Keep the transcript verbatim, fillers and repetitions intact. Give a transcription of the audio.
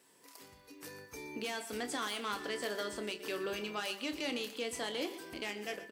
ഗ്യാസുമ്മ ചായ മാത്രമേ ചില ദിവസം വെക്കുള്ളൂ. ഇനി വൈകിയൊക്കെ എണീക്കുക വെച്ചാൽ രണ്ടടുപ്പ്